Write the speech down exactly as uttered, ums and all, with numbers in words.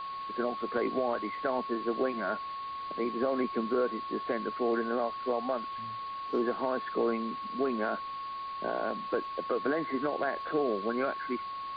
He can also play wide. He started as a winger. He was only converted to centre forward in the last twelve months. So he's a high-scoring winger. Uh, but but Valencia's not that tall. When you actually